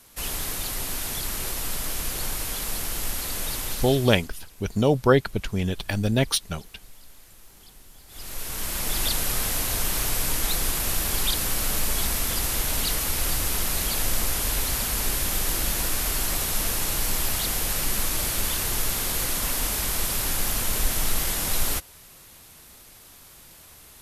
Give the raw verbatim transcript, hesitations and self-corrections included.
Full length, with no break between it and the next note.